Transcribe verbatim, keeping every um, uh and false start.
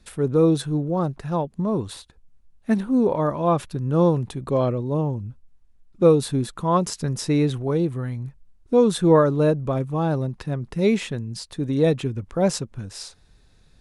for those who want help most, and who are often known to God alone, those whose constancy is wavering, those who are led by violent temptations to the edge of the precipice.